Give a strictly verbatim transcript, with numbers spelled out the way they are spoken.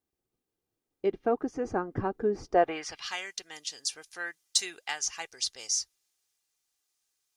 It focuses on Kaku's studies of higher dimensions referred to as hyperspace.